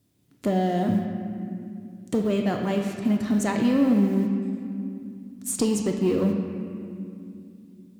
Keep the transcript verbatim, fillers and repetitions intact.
the the way that life kind of comes at you and stays with you.